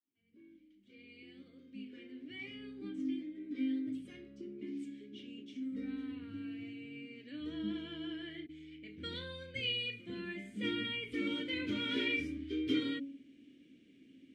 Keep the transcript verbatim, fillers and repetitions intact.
Behind the veil, lost in the mail, the sentiments she tried on. If only for sighs otherwise.